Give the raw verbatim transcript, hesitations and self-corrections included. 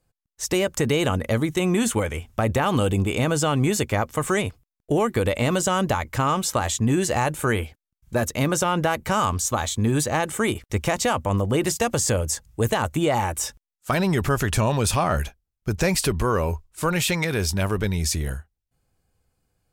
Stay up to date on everything newsworthy by downloading the Amazon Music app for free or go to amazon.com slash news ad free. That's amazon.com slash news ad free to catch up on the latest episodes without the ads. Finding your perfect home was hard, but thanks to Burrow, furnishing it has never been easier.